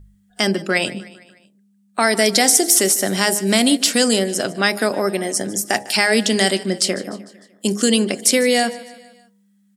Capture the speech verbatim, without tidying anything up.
and the brain. Our digestive system has many trillions of microorganisms that carry genetic material, including bacteria,